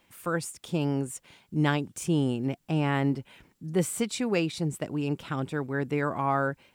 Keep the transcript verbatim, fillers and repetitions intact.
First Kings nineteen and the situations that we encounter where there are